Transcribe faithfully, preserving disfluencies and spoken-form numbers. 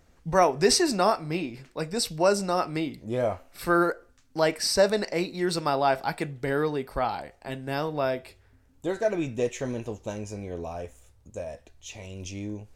Bro, this is not me. Like, this was not me. Yeah. For, like, seven, eight years of my life, I could barely cry. And now, like... There's got to be detrimental things in your life that change you.